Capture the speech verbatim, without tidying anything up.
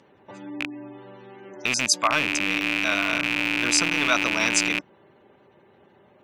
It was inspiring to me. Uh, there was something about the landscape